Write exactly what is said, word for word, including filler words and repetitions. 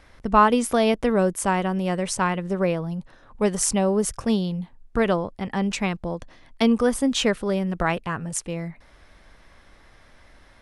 The bodies lay at the roadside on the other side of the railing, where the snow was clean, brittle, and untrampled, and glistened cheerfully in the bright atmosphere.